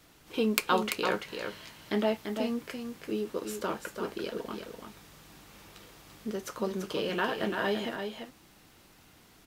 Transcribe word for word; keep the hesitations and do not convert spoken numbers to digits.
pink, pink out here, out here. And I and think, I think we will we start, will start with the yellow, with one. yellow one. That's called Michaela, and I have I have